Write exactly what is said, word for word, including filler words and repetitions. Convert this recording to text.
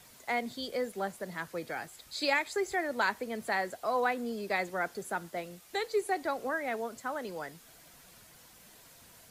and he is less than halfway dressed. She actually started laughing and says, "Oh, I knew you guys were up to something." Then she said, "Don't worry, I won't tell anyone."